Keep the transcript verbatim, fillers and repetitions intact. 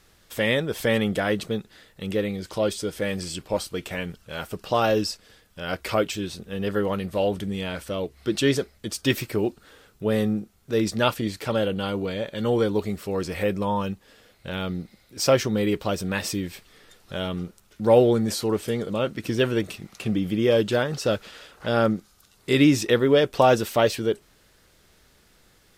fan, the fan engagement, and getting as close to the fans as you possibly can uh, for players, uh, coaches, and everyone involved in the A F L. But geez, it's difficult when these nuffies come out of nowhere and all they're looking for is a headline. Um, social media plays a massive um, role in this sort of thing at the moment because everything can, can be video, Jane. So um, it is everywhere. Players are faced with it